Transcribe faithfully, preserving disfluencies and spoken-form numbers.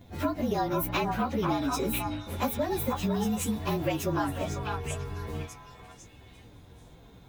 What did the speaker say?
property owners and property managers, as well as the community and rental market.